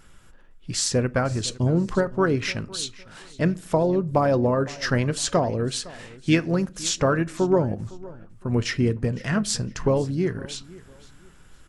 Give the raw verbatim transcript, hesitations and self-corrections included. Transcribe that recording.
He set about his own preparations, and, followed by a large train of scholars, he at length started for Rome, from which he had been absent twelve years.